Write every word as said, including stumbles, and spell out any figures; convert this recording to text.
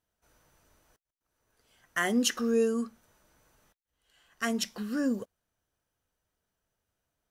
and grew, and grew,